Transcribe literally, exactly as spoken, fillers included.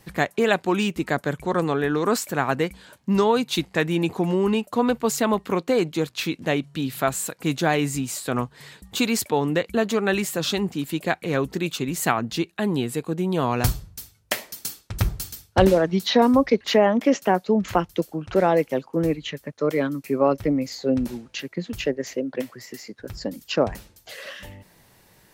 e la politica percorrono le loro strade, noi cittadini comuni come possiamo proteggerci dai P F A S che già esistono? Ci risponde la giornalista scientifica e autrice di saggi Agnese Codignola. Allora, diciamo che c'è anche stato un fatto culturale che alcuni ricercatori hanno più volte messo in luce, che succede sempre in queste situazioni, cioè